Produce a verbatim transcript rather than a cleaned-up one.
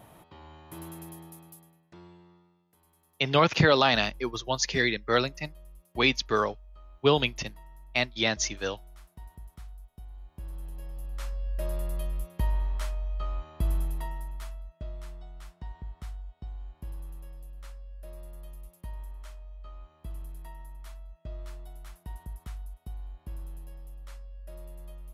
In North Carolina, it was once carried in Burlington, Wadesboro, Wilmington, and Yanceyville.